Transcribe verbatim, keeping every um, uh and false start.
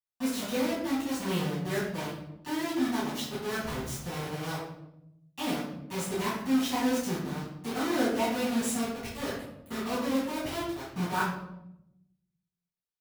Mister Jared Mattress named birthday, and how much the workers stand out. And, as the background shadows deepen, the owner of that ring himself appeared from over the four pamphlet and got